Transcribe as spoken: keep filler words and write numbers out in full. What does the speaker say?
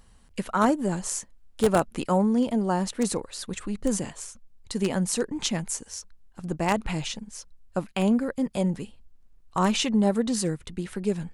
If I thus give up the only and last resource which we possess to the uncertain chances of the bad passions, of anger and envy, I should never deserve to be forgiven.